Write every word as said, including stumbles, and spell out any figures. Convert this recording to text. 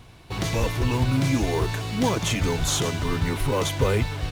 Buffalo, New York. Watch you don't sunburn your frostbite.